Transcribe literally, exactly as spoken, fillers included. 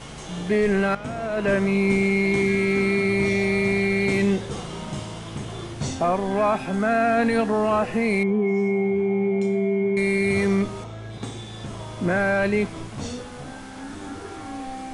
العالمين الرحمن الرحيم مالك